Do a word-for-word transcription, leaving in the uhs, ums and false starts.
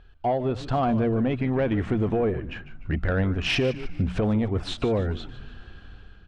All this time they were making ready for the voyage, repairing the ship and filling it with stores.